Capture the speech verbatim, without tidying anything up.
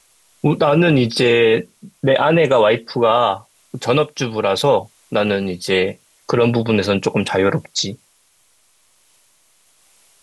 어, 나는 이제 내 아내가 와이프가 전업주부라서 나는 이제 그런 부분에선 조금 자유롭지.